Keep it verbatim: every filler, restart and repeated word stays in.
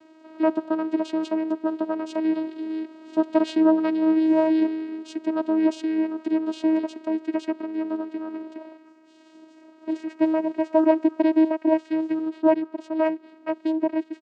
La tutta la direzione sarebbe pronta per la salire. Fortarsi va una nuova via. Si chiama poi a sì, non ti la sera, si poi ti la si aprendiamo continuamente. Il sistema del restaurante prevede la creación de un usuario personal, a quien de